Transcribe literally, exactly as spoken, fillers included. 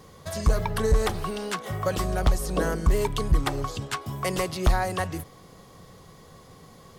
Upgrade, hmm. Calling a messing and making the moves. Energy high, not the